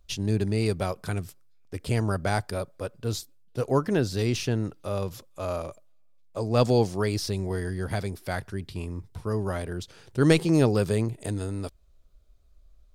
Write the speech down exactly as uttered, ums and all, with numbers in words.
new to me about kind of the camera backup, but does the organization of uh, a level of racing where you're having factory team pro riders, they're making a living, and then the